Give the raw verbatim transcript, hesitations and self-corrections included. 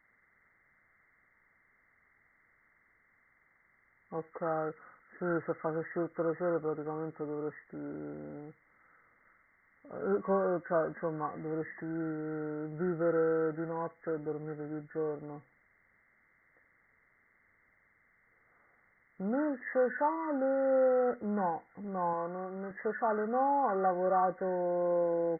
Ok, sì, se facessi tutte le sere praticamente dovresti, eh, co- cioè, insomma, dovresti vivere di notte e dormire di giorno. Nel sociale no, no, no, nel sociale no, ho lavorato